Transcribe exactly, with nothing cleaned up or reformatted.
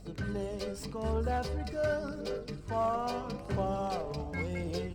The place called Africa, far, far away.